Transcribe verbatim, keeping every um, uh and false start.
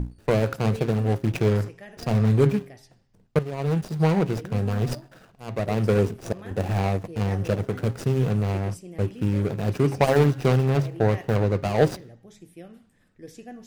for our concert, and we'll feature sign language for the audience as well, which is kind of nice. Uh, but I'm very excited to have um, Jennifer Cooksey and uh, Lakeview and Edgewood choirs joining us for Carol of the Bells.